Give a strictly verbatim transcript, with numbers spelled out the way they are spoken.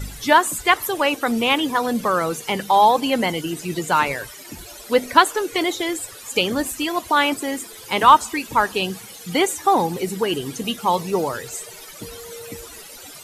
just steps away from Nanny Helen Burroughs and all the amenities you desire. With custom finishes, stainless steel appliances, and off-street parking, this home is waiting to be called yours.